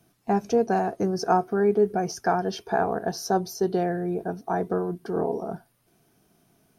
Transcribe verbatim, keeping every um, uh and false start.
After that it was operated by Scottish Power, a subsidiary of Iberdrola.